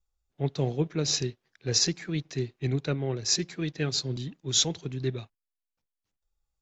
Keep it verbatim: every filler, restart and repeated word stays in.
Entend replacer la sécurité et notamment la sécurité incendie au centre du débat.